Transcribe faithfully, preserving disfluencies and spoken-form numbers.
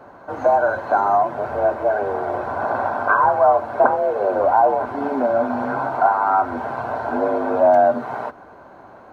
Better sound. I will send you, I will email you um, the... Uh,